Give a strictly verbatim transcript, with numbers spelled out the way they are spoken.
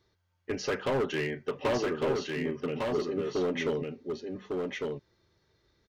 In psychology, the positivist movement was influential. Was influential.